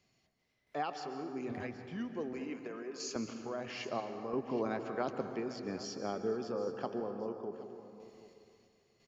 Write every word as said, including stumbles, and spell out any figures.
Absolutely, and I do believe there is some fresh uh, local, and I forgot the business. Uh, there is a couple of local